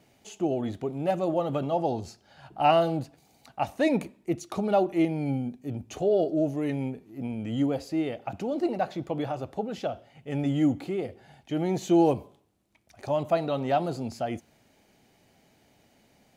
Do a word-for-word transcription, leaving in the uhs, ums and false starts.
stories, but never one of her novels. And I think it's coming out in, in tour over in, in the U S A. I don't think it actually probably has a publisher in the U K. Do you know what I mean? So I can't find it on the Amazon site.